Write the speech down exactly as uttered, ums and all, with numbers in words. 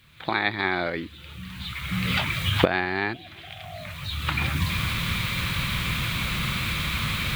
ផ្លែហើយបាទ